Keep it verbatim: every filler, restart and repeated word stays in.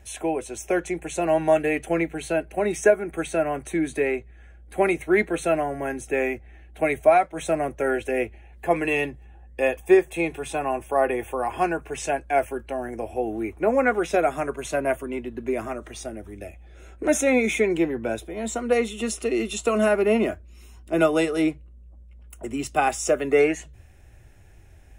School, it says thirteen percent on Monday, twenty percent, twenty-seven percent on Tuesday, twenty-three percent on Wednesday, twenty-five percent on Thursday, coming in at fifteen percent on Friday for one hundred percent effort during the whole week. No one ever said one hundred percent effort needed to be one hundred percent every day. I'm not saying you shouldn't give your best, but you know, some days you just you just don't have it in you. I know lately, these past seven days,